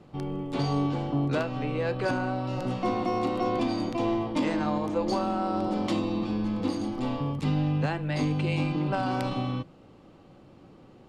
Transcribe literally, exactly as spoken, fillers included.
Love me a girl in all the world than making love